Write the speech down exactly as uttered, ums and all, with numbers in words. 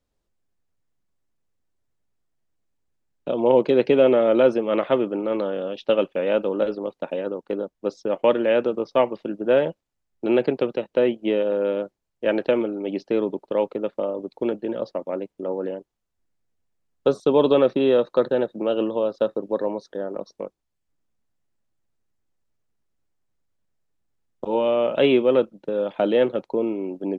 لا، ما هو كده كده انا لازم، انا حابب ان انا اشتغل في عياده ولازم افتح عياده وكده، بس حوار العياده ده صعب في البدايه، لانك انت بتحتاج آه، يعني تعمل ماجستير ودكتوراه وكده، فبتكون الدنيا اصعب عليك في الاول يعني. بس برضه انا في افكار تانية في دماغي، اللي هو اسافر بره مصر يعني اصلا. هو اي بلد آه، حاليا هتكون بالنسبه